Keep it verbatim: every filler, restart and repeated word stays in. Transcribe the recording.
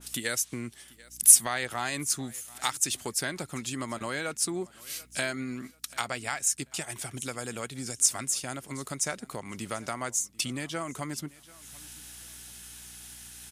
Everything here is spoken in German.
die ersten zwei Reihen zu achtzig Prozent, da kommen natürlich immer mal neue dazu. Ähm, aber ja, es gibt ja einfach mittlerweile Leute, die seit zwanzig Jahren auf unsere Konzerte kommen und die waren damals Teenager und kommen jetzt mit